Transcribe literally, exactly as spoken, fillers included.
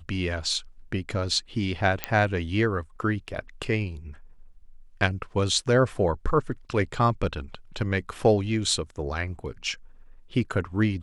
B S because he had had a year of Greek at Caen, and was therefore perfectly competent to make full use of the language. He could read